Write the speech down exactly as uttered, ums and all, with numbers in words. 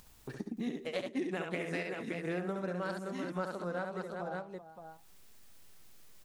No, que sea, no, que sea un nombre más, nombre más honorable, honorable, pa.